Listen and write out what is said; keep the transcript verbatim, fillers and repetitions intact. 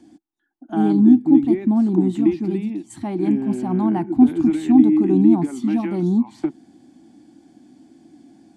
Et elle nie complètement les mesures juridiques israéliennes concernant la construction de colonies en Cisjordanie.